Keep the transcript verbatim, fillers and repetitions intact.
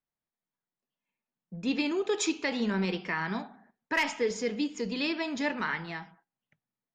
Divenuto cittadino americano, presta il servizio di leva in Germania.